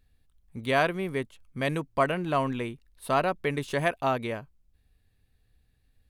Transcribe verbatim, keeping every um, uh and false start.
ਗਿਆਰਵੀਂ ਵਿੱਚ ਮੈਨੂੰ ਪੜ੍ਹਨ ਲਾਉਣ ਲਈ ਸਾਰਾ ਪਿੰਡ ਸ਼ਹਿਰ ਆ ਗਿਆ.